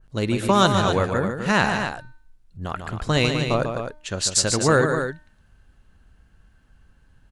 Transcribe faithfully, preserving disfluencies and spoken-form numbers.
Lady Fawn, however, had not complained, but just said a word.